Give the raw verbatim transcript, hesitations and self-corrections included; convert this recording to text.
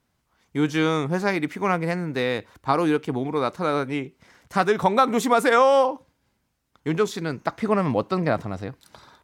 요즘 회사 일이 피곤하긴 했는데 바로 이렇게 몸으로 나타나다니 다들 건강 조심하세요. 윤정 씨는 딱 피곤하면 어떤 게 나타나세요?